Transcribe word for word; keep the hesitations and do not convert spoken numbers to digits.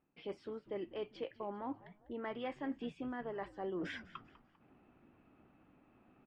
Jesús del Ecce Homo y María Santísima de la Salud.